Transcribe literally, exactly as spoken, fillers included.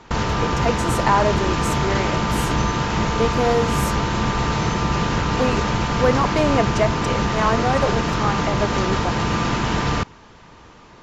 it takes us out of the experience because we, we're not being objective. Now, I know that we can't ever be that.